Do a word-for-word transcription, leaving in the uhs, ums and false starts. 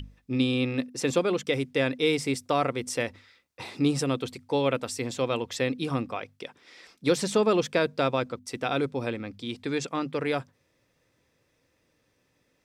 niin sen sovelluskehittäjän ei siis tarvitse niin sanotusti koodata siihen sovellukseen ihan kaikkea. Jos se sovellus käyttää vaikka sitä älypuhelimen kiihtyvyysanturia,